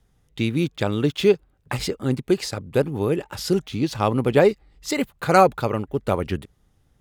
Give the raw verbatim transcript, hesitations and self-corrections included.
T V چینلہٕ چھ اسہ أنٛدۍ پٔکۍ سپدن وٲلۍ اصل چیز ہاونہٕ بجایہ صرف خراب خبرن کُن توجہ دوان۔